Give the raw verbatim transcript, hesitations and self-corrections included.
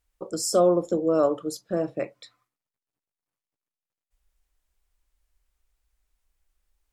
but the soul of the world was perfect.